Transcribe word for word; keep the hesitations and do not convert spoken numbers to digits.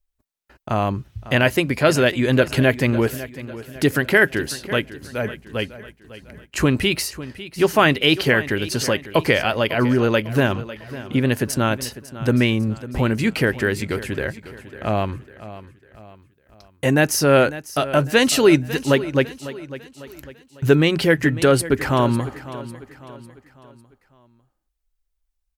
Um, and I think because of that, you end up connecting with different characters, like like, like Twin Peaks. You'll find a character that's just like, okay, I, like I really like them, even if it's not the main point of view character as you go through there. Um, and that's uh, uh, eventually, th- like like the main character does become